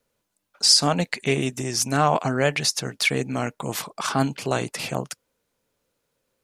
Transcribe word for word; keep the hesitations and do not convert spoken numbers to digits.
Sonic Aid is now a registered trademark of Huntleigh Health.